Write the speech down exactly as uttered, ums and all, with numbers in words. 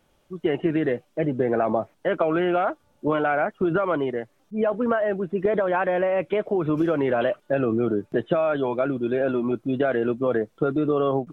သူကျန်ခဲ့သေးတယ်အဲ့ဒီဘင်္ဂလားမှာအဲ့ကောင်လေးကဝင်လာတာချွေစမနေတယ်ဒီရောက်ပြီးမှ M B C ကဲတော့ရတယ်လေကဲခိုးဆိုပြီးတော့နေတာလေအဲ့လိုမျိုးတွေတခြားယောဂလူတွေလည်းအဲ့လိုမျိုးတွေ့ကြတယ်လို့ပြောတယ်ထွက်ပြီးတော့